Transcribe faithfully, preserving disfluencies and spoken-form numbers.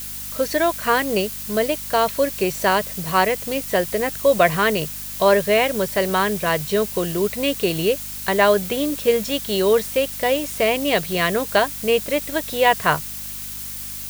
खुसरो खान ने मलिक काफ़ूर के साथ भारत में सल्तनत को बढ़ाने और गैर मुसलमान राज्यों को लूटने के लिए अलाउद्दीन खिलजी की ओर से कई सैन्य अभियानों का नेतृत्व किया था।